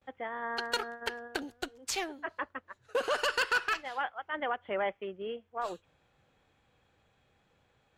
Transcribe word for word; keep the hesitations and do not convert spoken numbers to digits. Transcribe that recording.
짜잔. 근데 와, 근데 와, 제발 씨지. 와,